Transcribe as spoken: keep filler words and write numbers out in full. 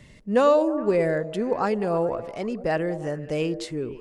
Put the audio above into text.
Nowhere do I know of any better than they two.